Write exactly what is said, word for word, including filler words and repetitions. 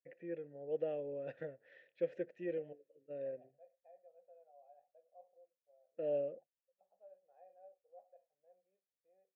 كتير الموضوع ده وشُفته كتير الموضوع ده يعني. هاحتاج حاجة مثلًا أو هاحتاج أخرج ف آه. حصلت معايا إن أنا رُحت الحمام دي